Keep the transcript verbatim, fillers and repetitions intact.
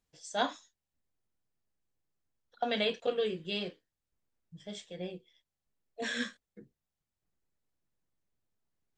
صح. طقم العيد كله يتجاب، مفيهاش كلام.